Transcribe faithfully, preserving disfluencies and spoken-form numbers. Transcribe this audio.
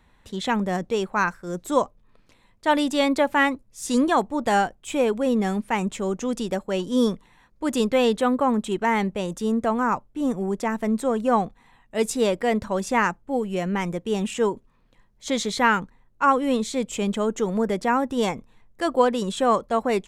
提倡的对话合作。赵立坚这番行有不得却未能反求诸己的回应，不仅对中共举办北京冬奥并无加分作用，而且更投下不圆满的变数。事实上，奥运是全球瞩目的焦点，各国领袖都会